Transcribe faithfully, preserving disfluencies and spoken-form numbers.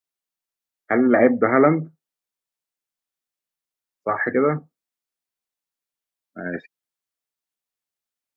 هل اللعيب ده هالاند؟ صح كده؟ ماشي.